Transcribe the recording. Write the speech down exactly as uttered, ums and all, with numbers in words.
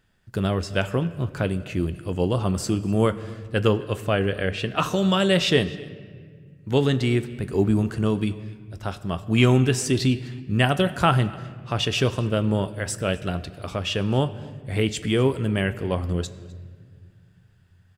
Ganavers Vechram, or Kalin Kuin, of Allah, Hamasul Gmor, Ledol of Fire Ershin, Acho Maleshin. Volandiv, Beg Obi-Wan Kenobi, a Tachtmach. We own this city, Nather Kahin, Hasha Shochan Vemo, er Sky Atlantic, Achashemo, er H B O, and America Lornhorst.